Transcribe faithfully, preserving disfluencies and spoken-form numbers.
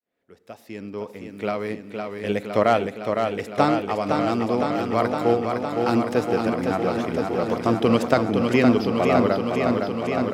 Lo está haciendo en clave, clave electoral, electoral. Están abandonando el barco antes de terminar la legislatura. Por tanto, no están cumpliendo su palabra.